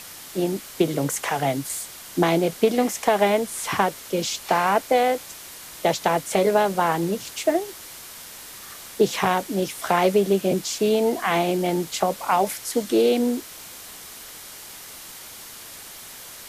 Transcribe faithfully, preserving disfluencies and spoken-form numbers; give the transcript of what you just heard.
in Bildungskarenz. Meine Bildungskarenz hat gestartet, der Start selber war nicht schön. Ich habe mich freiwillig entschieden, einen Job aufzugeben.